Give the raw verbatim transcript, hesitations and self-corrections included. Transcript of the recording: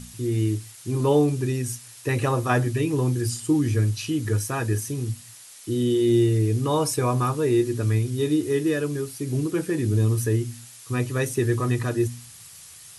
que em Londres tem aquela vibe bem Londres suja, antiga, sabe, assim? E, nossa, eu amava ele também. E ele, ele era o meu segundo preferido, né? Eu não sei como é que vai ser, ver com a minha cabeça.